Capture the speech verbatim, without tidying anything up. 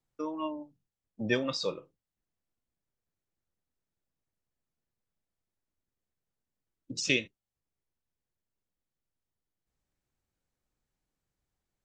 de uno, de uno solo. Sí,